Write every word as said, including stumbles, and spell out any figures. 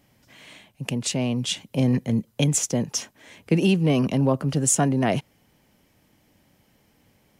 and can change in an instant. Good evening and welcome to the Sunday Night